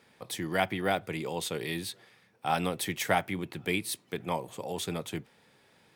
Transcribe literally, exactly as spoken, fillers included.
not too rappy rap, but he also is. Uh, not too trappy with the beats, but not also not too